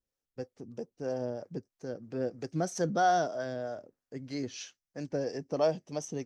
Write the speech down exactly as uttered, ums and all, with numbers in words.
بت بت بت ب- بتمثل بقى آه، الجيش. انت انت رايح تمثل